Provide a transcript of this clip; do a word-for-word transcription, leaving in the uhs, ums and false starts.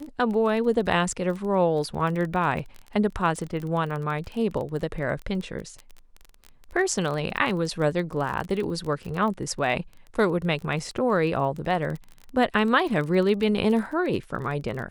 a boy with a basket of rolls wandered by and deposited one on my table with a pair of pincers. Personally, I was rather glad that it was working out this way, for it would make my story all the better, but I might have really been in a hurry for my dinner.